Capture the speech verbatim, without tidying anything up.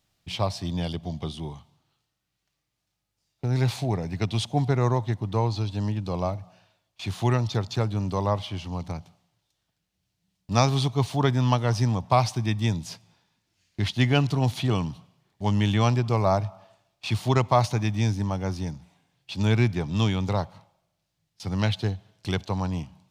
șase inele pun pe ziua. Când le fură, adică tu îți cumperi o rochie cu douăzeci de mii de dolari și fură un cercel de un dolar și jumătate. N-ați văzut că fură din magazin, mă, pastă de dinți. Câștigă într-un film un milion de dolari și fură pasta de dinți din magazin. Și noi râdem, nu, e un drac. Se numește cleptomanie.